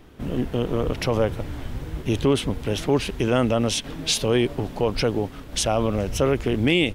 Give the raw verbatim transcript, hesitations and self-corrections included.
čoveka. I tu smo presvučili i dan danas stoji u kovčegu Sabornoj crkvi. Mi